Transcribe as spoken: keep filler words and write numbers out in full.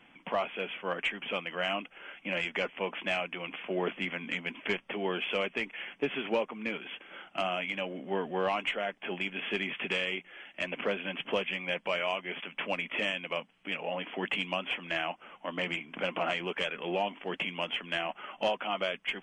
process for our troops on the ground. You know, you've got folks now doing fourth, even even fifth tours. So I think this is welcome news. Uh, you know, we're we're on track to leave the cities today, and the president's pledging that by August of twenty ten, about you know only fourteen months from now, or maybe depending upon how you look at it, a long fourteen months from now, all combat troops